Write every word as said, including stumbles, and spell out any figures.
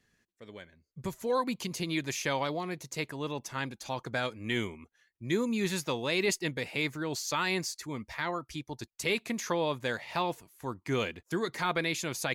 for the women. Before we continue the show, I wanted to take a little time to talk about Noom. Noom uses the latest in behavioral science to empower people to take control of their health for good. Through a combination of psychology